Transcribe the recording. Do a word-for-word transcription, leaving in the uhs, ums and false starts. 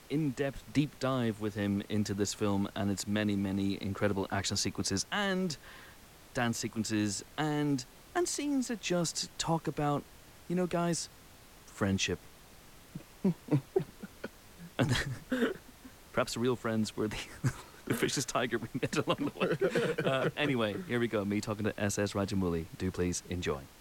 in-depth deep dive with him into this film and its many, many incredible action sequences and dance sequences and and scenes that just talk about, you know, guys, friendship. And perhaps the real friends were the, the vicious tiger we met along the way. Uh, anyway, here we go. Me talking to S S Rajamouli. Do please enjoy.